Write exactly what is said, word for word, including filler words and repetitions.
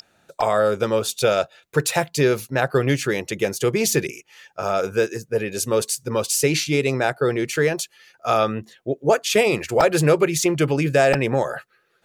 are the most uh, protective macronutrient against obesity, uh, that, that it is most the most satiating macronutrient. Um, w- what changed? Why does nobody seem to believe that anymore?